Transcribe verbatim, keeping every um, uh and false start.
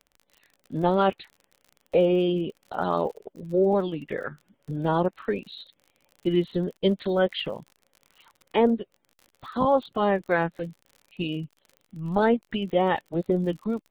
not a uh, war leader, not a priest. It is an intellectual. And Paul's biography might be that within the group